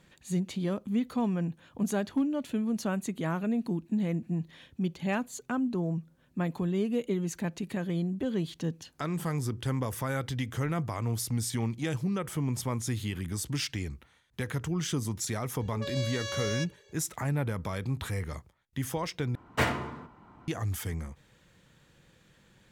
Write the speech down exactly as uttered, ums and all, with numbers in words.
sind hier willkommen und seit hundertfünfundzwanzig Jahren in guten Händen. Mit Herz am Dom. Mein Kollege Elvis Katikarin berichtet. Anfang September feierte die Kölner Bahnhofsmission ihr hundertfünfundzwanzigjähriges Bestehen. Der katholische Sozialverband in Via Köln ist einer der beiden Träger. Die Vorstände, die Anfänge.